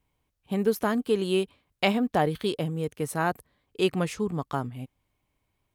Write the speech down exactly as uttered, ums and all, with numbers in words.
ہندوستان کے لیے اہم تاریخی اہمیت کے ساتھ ایک مشہور مقام ہے۔